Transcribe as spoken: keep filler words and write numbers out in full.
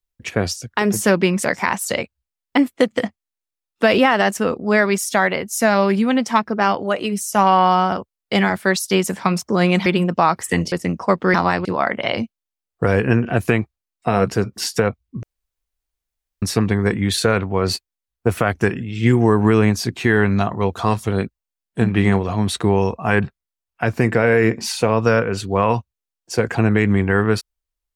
Sarcastic. I'm so being sarcastic. But yeah, that's what, where we started. So you want to talk about what you saw in our first days of homeschooling and reading the box and to incorporate how I do our day. Right. And I think uh, to step on something that you said was the fact that you were really insecure and not real confident in being able to homeschool. I I think I saw that as well. So it kind of made me nervous.